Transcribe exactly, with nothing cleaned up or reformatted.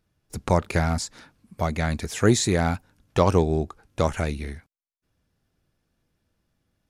the podcast by going to three c r dot org dot a u.